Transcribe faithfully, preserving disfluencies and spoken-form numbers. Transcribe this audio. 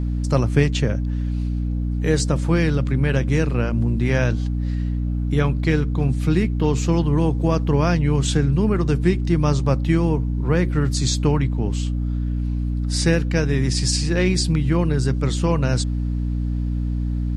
Hasta la fecha, esta fue la Primera Guerra Mundial, y aunque el conflicto solo duró cuatro años, el número de víctimas batió récords históricos. Cerca de dieciséis millones de personas